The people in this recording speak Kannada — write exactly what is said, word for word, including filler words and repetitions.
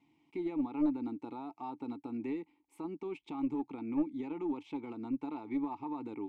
ಆಕೆಯ ಮರಣದ ನಂತರ ಆತನ ತಂದೆ ಸಂತೋಷ್ ಚಾಂಧೋಕ್ರನ್ನು ಎರಡು ವರ್ಷಗಳ ನಂತರ ವಿವಾಹವಾದರು.